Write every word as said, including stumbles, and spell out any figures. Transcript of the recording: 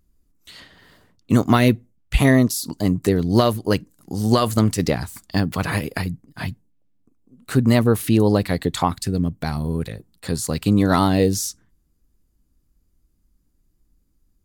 You know, my parents and their love, like love them to death, but I, I, I could never feel like I could talk to them about it because, like, in your eyes,